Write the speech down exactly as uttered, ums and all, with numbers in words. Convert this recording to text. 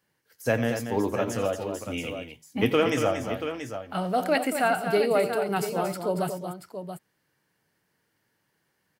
Chceme spolupracovať s nimi. Je to veľmi zaujímavé. Veľké veci sa dejú aj tu na Slovensku oblasti.